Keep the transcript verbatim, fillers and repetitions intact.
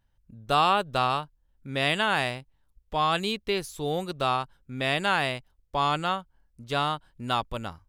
दाऽ दा मैह्‌ना ऐ पानी ते सोंग दा मैह्‌ना ऐ पाना जां नापना।